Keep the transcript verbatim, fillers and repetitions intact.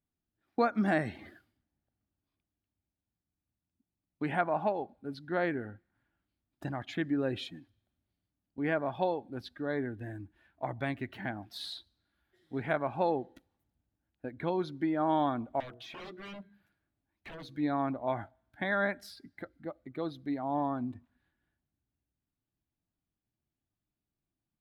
what may. We have a hope that's greater than our tribulation. We have a hope that's greater than our bank accounts. We have a hope that goes beyond our children, goes beyond our parents, it goes beyond